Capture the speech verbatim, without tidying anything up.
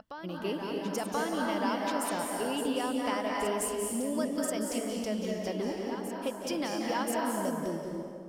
ಜಪಾನಿಗೆ ಜಪಾನಿನ ರಾಕ್ಷಸ ಏಡಿಯಾ ಕ್ಯಾರಪೇಸ್ ಮೂವತ್ತು ಸೆಂಟಿಮೀಟರ್ಗಿಂತಲೂ ಹೆಚ್ಚಿನ ವ್ಯಾಸವುಳ್ಳದ್ದು.